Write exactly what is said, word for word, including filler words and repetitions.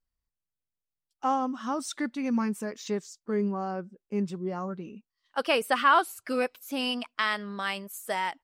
Um, how scripting and mindset shifts bring love into reality? Okay, so how scripting and mindset